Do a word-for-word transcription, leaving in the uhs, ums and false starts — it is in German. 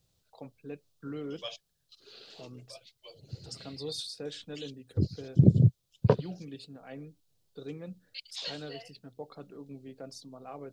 komplett blöd. Und das kann so sehr schnell in die Köpfe der Jugendlichen eindringen, dass keiner richtig mehr Bock hat, irgendwie ganz normal Arbeit